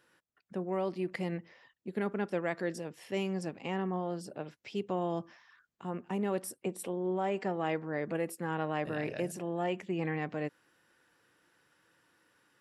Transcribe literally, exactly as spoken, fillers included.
the world. You can you can open up the records of things, of animals, of people. Um, I know it's it's like a library, but it's not a library. Yeah, yeah. It's like the internet, but it's